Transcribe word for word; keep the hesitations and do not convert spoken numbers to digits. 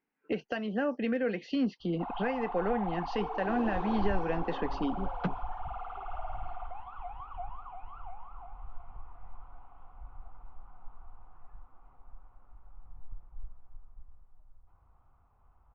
Estanislao primero Leszczyński, rey de Polonia, se instaló en la villa durante su exilio.